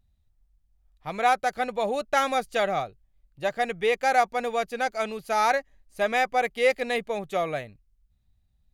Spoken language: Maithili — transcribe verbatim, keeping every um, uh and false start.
हमरा तखन बहुत तामस चढ़ल जखन बेकर अपन वचनक अनुसार समय पर केक नहि पहुँचौलनि।